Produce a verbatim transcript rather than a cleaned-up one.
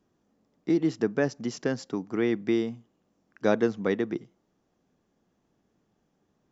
it is the best distance to Gardens by the Bay